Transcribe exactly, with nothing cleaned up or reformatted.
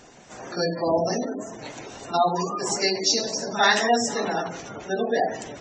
Good bowling. I'll leave the skate chips and finalists in a little bit.